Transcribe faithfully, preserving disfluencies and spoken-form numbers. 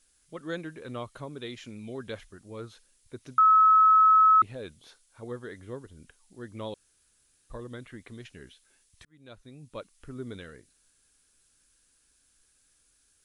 What rendered an accommodation more desperate was that the heads, however exorbitant, were acknowledged by parliamentary commissioners to be nothing but preliminary.